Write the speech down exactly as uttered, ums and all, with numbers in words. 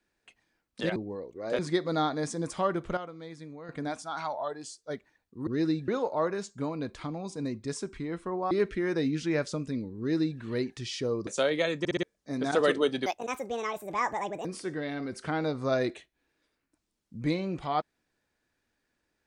yeah. world, right? It's get monotonous and it's hard to put out amazing work. And that's not how artists, like really real artists go into tunnels and they disappear for a while. They appear, they usually have something really great to show. That's all you got to do. And that's, that's the right what, way to do it. And that's what being an artist is about. But like with Instagram, it's kind of like being popular.